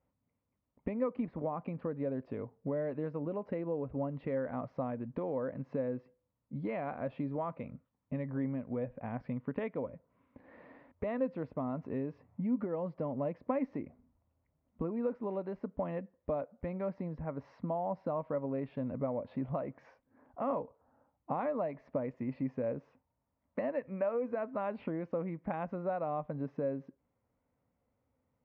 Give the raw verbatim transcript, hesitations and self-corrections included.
Bingo keeps walking toward the other two, where there's a little table with one chair outside the door, and says, yeah, as she's walking, in agreement with asking for takeaway. Bandit's response is, you girls don't like spicy. Bluey looks a little disappointed, but Bingo seems to have a small self-revelation about what she likes. Oh, I like spicy, she says. Bandit knows that's not true, so he passes that off and just says,